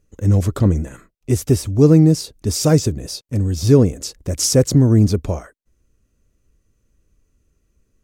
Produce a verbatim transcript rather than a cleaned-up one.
and overcoming them. It's this willingness, decisiveness, and resilience that sets Marines apart.